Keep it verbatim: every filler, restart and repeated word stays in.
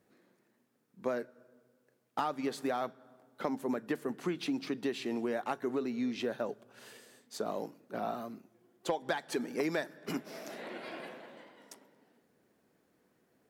But obviously I come from a different preaching tradition where I could really use your help. So um, talk back to me. Amen.